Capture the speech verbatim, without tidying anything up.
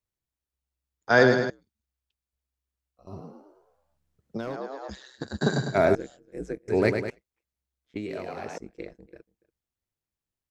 I no. Uh, it's, it's a glick. G L I C K. I think that.